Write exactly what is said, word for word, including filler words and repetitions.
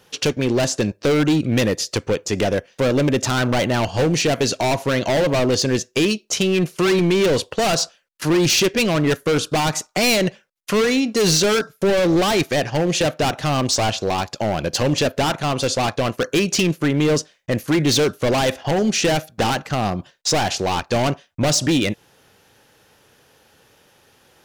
took me less than thirty minutes to put together. For a limited time right now, Home Chef is offering all of our listeners eighteen free meals plus free shipping on your first box and free dessert for life at homechef.com slash locked on. That's homechef.com slash locked on for eighteen free meals and free dessert for life. Homechef.com slash locked on. Must be an